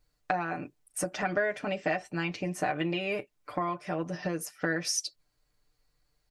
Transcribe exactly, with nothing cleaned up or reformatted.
um, September twenty-fifth, nineteen seventy, Coral killed his first